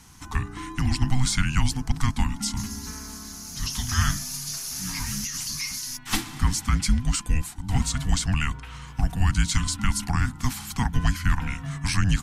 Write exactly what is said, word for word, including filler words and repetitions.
И нужно было серьезно подготовиться. Ты что, уверен? Неужели не чувствуешь? Константин Гуськов, двадцать восемь лет, руководитель спецпроектов в торговой фирме «Жених».